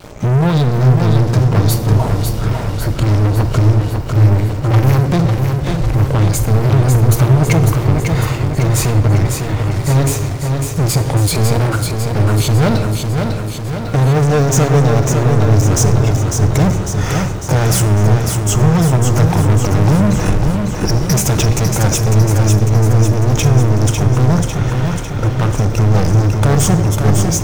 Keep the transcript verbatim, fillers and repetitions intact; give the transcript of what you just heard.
Muy evidentemente puesto aquí en la variante, lo cual este les gusta mucho, él siempre es, y se considera original, pero es de desarrollo de través de seca, trae su voluta con otro volumen, esta chaqueta tiene de mucha de mucha comprida, aparte aquí del torso, pues